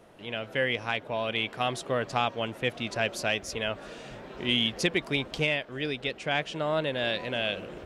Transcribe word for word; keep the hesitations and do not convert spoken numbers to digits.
You know, very high quality ComScore top one fifty type sites, you know, you typically can't really get traction on in a in a